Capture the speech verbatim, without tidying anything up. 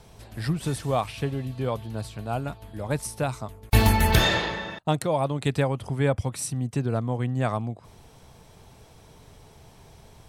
joue ce soir chez le leader du national, le Red Star. Un corps a donc été retrouvé à proximité de la Morinière à Moucou.